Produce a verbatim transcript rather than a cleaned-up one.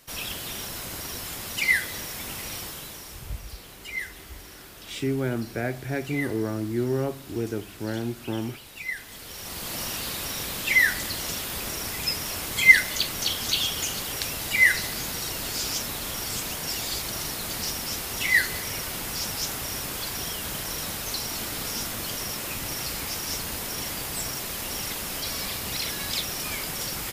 She went backpacking around Europe with a friend from